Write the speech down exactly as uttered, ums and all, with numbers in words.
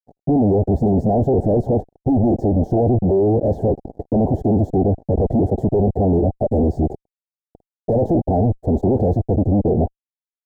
Nu mere blev sneens langsomt fladtrådt helt ned til den sorte, lave asfalt, hvor man kunne skimte stykker af papir fra tyggegummi, karameller og andet slik. Der var to drenge fra den store klasse, der gik lige bag mig.